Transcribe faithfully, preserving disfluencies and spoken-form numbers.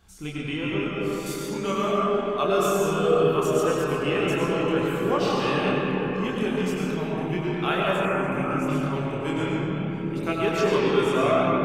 Legendäre, wunderbar, alles, was es jetzt begehrt, das wollen wir euch vorstellen. Ihr könnt diesen Account gewinnen, einer von euch kann diesen Account gewinnen. Ich kann jetzt schon mal wieder sagen,